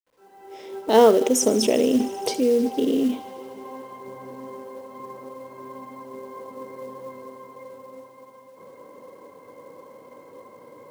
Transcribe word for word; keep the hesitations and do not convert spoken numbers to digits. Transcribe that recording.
Oh, but this one's ready to be...